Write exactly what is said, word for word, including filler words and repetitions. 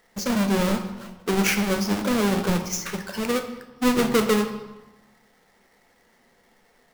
zongera ubushobozi bwayo bwa gisirikare n'uburyo bwo